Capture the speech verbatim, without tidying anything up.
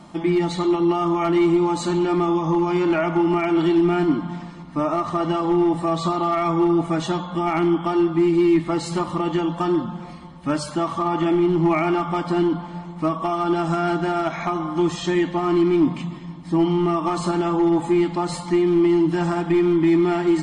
النبي صلى الله عليه وسلم وهو يلعب مع الغلمان فأخذه فصرعه فشق عن قلبه فاستخرج القلب فاستخرج منه علقة فقال هذا حظ الشيطان منك، ثم غسله في طست من ذهب بماء